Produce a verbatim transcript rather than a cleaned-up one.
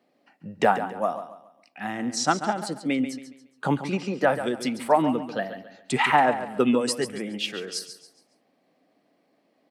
done well. And sometimes it meant completely diverting from the plan to have the most adventurous